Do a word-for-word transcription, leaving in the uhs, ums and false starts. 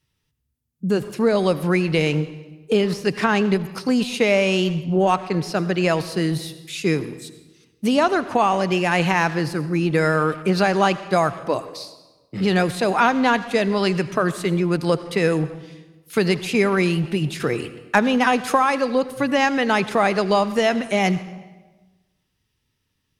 the thrill of reading is the kind of cliched walk in somebody else's shoes. The other quality I have as a reader is I like dark books. You know, so I'm not generally the person you would look to for the cheery beach read. I mean, I try to look for them and I try to love them, and